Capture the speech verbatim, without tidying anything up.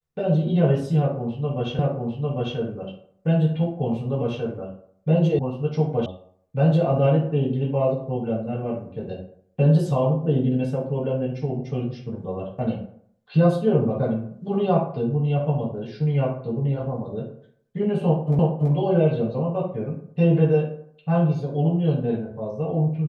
Bence İHA ve SİHA konusunda başarı konusunda başarılılar. Bence TOK konusunda başarılılar. Bence konusunda çok başarılı. Bence adaletle ilgili bazı problemler var ülkede. Bence sağlıkla ilgili mesela problemlerin çoğunu çözmüş durumdalar. Hani kıyaslıyorum bak hani bunu yaptı, bunu yapamadı, şunu yaptı, bunu yapamadı. Günün sonunda oy vereceğim zaman bakıyorum. T B'de hangisi olumlu yönlerine fazla, olumsuz